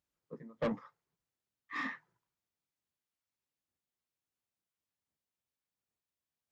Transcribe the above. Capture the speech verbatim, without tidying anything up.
Estoy haciendo trampa.